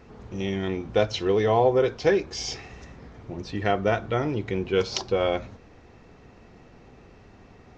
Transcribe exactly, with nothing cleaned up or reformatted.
And that's really all that it takes. Once you have that done, you can just uh,